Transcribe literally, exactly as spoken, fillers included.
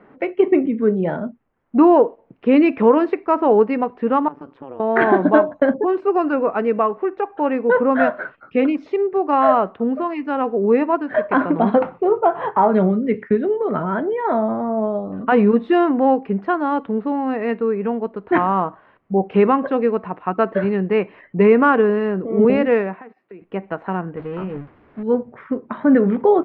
뺏기는 기분이야. 너 괜히 결혼식 가서 어디 막 드라마서처럼 막 혼수건 들고 아니 막 훌쩍거리고 그러면 괜히 신부가 동성애자라고 오해받을 수 있겠다 너. 맙소사. 아니, 언니, 그 정도는 아니야. 아 요즘 뭐 괜찮아 동성애도 이런 것도 다 뭐 개방적이고 다 받아들이는데 내 말은 응. 오해를 할 수도 있겠다 사람들이. 뭐, 그, 아, 근데 울 것